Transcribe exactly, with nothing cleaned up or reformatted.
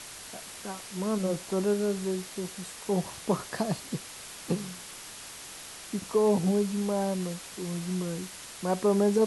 Tá, mano, todas as vezes que eu fiz ficou uma porcaria. Ficou ruim demais, mano. Ficou ruim demais. Mas pelo menos eu